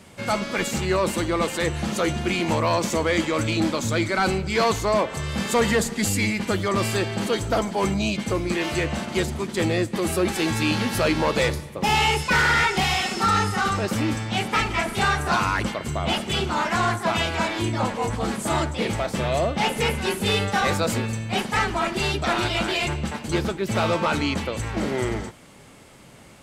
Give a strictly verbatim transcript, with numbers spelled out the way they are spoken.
Tan precioso, yo lo sé, soy primoroso, bello, lindo, soy grandioso, soy exquisito, yo lo sé, soy tan bonito, miren bien, y escuchen esto, soy sencillo y soy modesto. Es tan hermoso, pues sí, es tan gracioso, ay, por favor, es primoroso, bello, lindo, boconzote. ¿Qué pasó? Es exquisito, eso sí, es tan bonito, ah, miren bien, y eso que he estado malito. Mm.